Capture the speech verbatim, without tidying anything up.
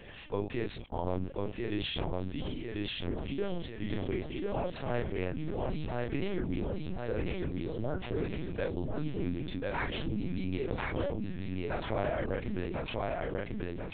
Focus on focus on the issue. Don't with your time and your time area, area, not training that will lead you to actually be able to. That's why I recommend. That's why I recommend.